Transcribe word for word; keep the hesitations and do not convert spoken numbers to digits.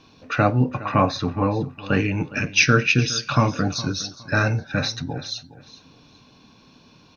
travel across the world playing at churches, conferences, and festivals.